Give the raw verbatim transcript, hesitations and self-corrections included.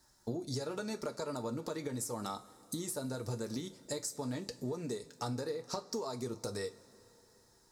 ನಾವು ಎರಡನೇ ಪ್ರಕರಣವನ್ನು ಪರಿಗಣಿಸೋಣ. ಈ ಸಂದರ್ಭದಲ್ಲಿ ಎಕ್ಸ್ಪೊನೆಂಟ್ ಒಂದೇ, ಅಂದರೆ ಹತ್ತು ಆಗಿರುತ್ತದೆ.